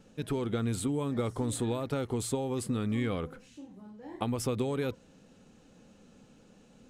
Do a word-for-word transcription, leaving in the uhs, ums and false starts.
të organizuar nga Konsullata e Kosovës në New York. Ambasadorja